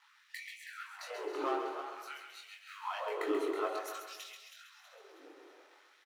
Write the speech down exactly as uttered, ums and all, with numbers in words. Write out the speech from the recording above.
Diese persönliche Eingriff hat es